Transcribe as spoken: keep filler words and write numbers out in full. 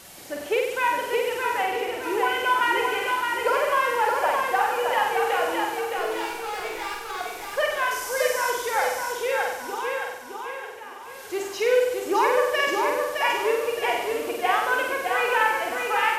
So keep track of this information. If you want to know how to get it, go to my website, w w w dot click on free brochure. Just choose your profession, and you can get it. You can download it for free, guys, and track